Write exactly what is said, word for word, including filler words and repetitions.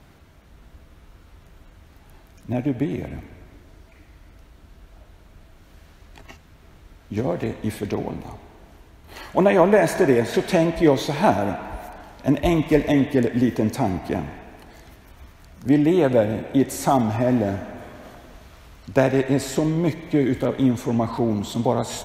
När du ber, gör det i fördolda. Och när jag läste det så tänkte jag så här, en enkel, enkel liten tanke. Vi lever i ett samhälle där det är så mycket utav information som bara